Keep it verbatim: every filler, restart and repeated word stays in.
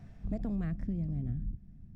ไม่ตรงมาร์คคือยังไงนะ